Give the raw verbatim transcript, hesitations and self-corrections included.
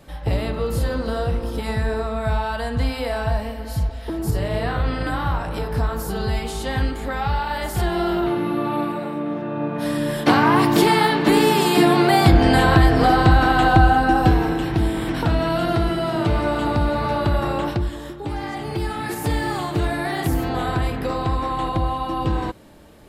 Able to look you right in the eyes, say I'm not your consolation prize. Oh, I can't be your midnight love. Oh, when your silver is my gold.